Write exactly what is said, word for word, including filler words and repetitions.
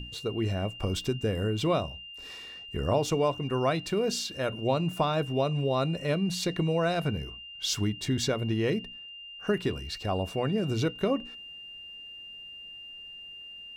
that we have posted there as well. You're also welcome to write to us at one five one one M Sycamore Avenue, Suite two seventy-eight, Hercules, California, the zip code